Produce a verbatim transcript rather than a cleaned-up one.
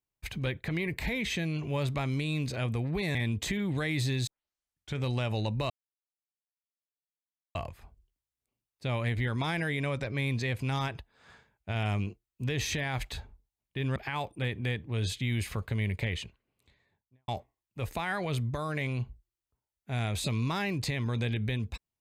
but communication was by means of the wind and two raises to the level above. So if you're a miner, you know what that means. If not, um, this shaft didn't rip out that, that was used for communication. Now, the fire was burning uh, some mine timber that had been